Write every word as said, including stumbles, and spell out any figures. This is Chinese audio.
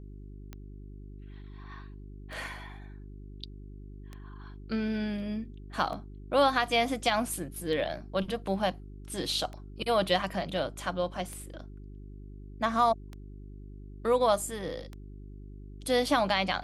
嗯，好，如果他今天是将死之人，我就不会自首，因为我觉得他可能就差不多快死了。然后如果是就是像我刚才讲，